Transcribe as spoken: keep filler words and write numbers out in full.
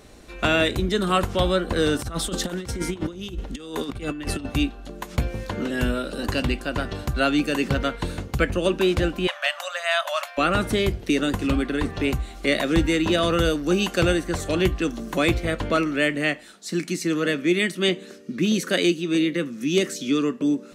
Engine horse power सात सौ छियानवे सीसी वही जो कि हमने सुजुकी का देखा था, रावी का देखा था। पेट्रोल पे ही चलती है, मैनुअल है और बारह से तेरह किलोमीटर इस पे एवरेज दे रही है। और वही कलर इसका सॉलिड वाइट है, पर्ल रेड है, सिल्की सिल्वर है। वेरिएंट्स में भी इसका एक ही वेरिएंट है वी एक्स यूरो टू